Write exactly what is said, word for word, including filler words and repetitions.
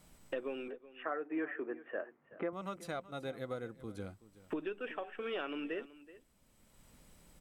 এবং শারদীয় শুভেচ্ছা। কেমন হচ্ছে আপনাদের এবারের পূজা? পুজো তো সবসময় আনন্দের।